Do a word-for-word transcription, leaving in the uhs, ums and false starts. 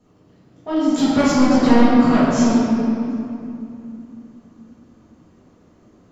What is the cheapest way to Jalan Kranji?